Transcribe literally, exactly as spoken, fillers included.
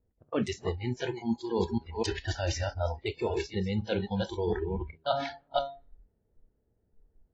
やっぱりですね、メンタルコントロールもめちゃくちゃ大切なので、今日はですね、メンタルコントロールを受けた、